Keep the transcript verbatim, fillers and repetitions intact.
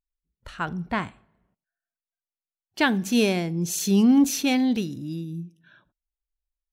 唐代。仗剑行千里，